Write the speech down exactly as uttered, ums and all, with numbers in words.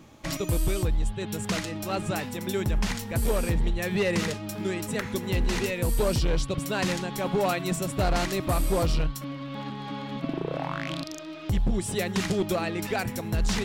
Чтобы было не стыдно смотреть в глаза тем людям, которые в меня верили. Ну и тем, кто мне не верил тоже, чтоб знали, на кого они со стороны похожи. И пусть я не буду олигархом на джине,